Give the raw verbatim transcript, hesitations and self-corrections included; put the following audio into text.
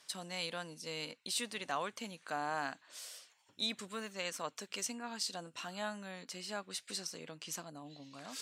전에 이런 이제 이슈들이 나올 테니까 이 부분에 대해서 어떻게 생각하시라는 방향을 제시하고 싶으셔서 이런 기사가 나온 건가요?